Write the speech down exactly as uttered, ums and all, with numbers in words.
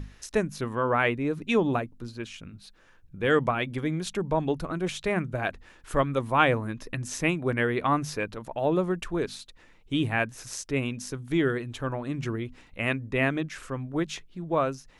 extensive variety of eel-like positions, thereby giving Mister Bumble to understand that, from the violent and sanguinary onset of Oliver Twist, he had sustained severe internal injury and damage from which he was,